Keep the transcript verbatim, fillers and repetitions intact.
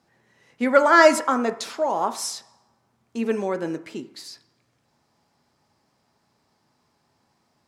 He relies on the troughs even more than the peaks.